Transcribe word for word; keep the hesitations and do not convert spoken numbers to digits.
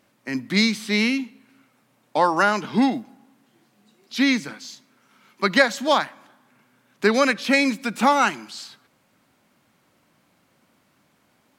and B C are around who? Jesus. But guess what? They want to change the times.